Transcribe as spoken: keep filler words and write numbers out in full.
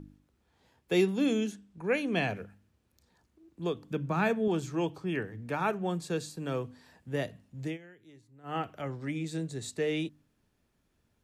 They lose gray matter. Look, the Bible is real clear. God wants us to know that there is not a reason to stay